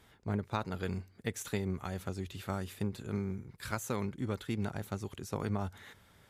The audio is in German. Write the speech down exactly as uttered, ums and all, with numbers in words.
meine Partnerin extrem eifersüchtig war. Ich finde, ähm, krasse und übertriebene Eifersucht ist auch immer